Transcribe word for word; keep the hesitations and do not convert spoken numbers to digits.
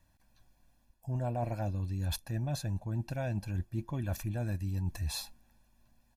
Un alargado diastema se encuentra entre el pico y la fila de dientes.